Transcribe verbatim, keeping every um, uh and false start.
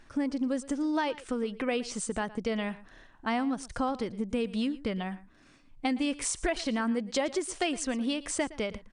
Clinton was delightfully gracious about the dinner. I almost called it the debut dinner. And the expression on the judge's face when he accepted.